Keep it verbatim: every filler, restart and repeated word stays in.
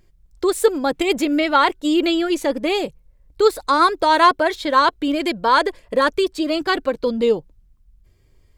तुस मते जिम्मेवार की नेईं होई सकदे? तुस आमतौरा पर शराब पीने दे बाद राती चिरें घर परतोंदे ओ।